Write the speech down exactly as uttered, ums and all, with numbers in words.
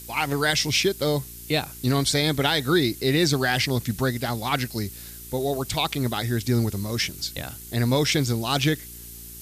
A lot of irrational shit, though. Yeah. You know what I'm saying? But I agree. It is irrational if you break it down logically. But what we're talking about here is dealing with emotions. Yeah. And emotions and logic,